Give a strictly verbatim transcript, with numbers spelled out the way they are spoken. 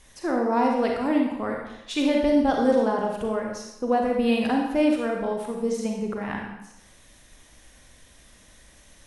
To her arrival at Gardencourt, she had been but little out of doors, the weather being unfavorable for visiting the grounds.